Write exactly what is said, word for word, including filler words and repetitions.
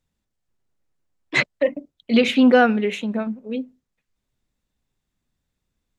Le chewing-gum, le chewing-gum, oui.